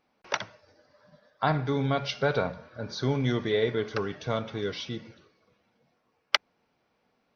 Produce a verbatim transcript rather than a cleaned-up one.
I'm doing much better, and soon you'll be able to return to your sheep.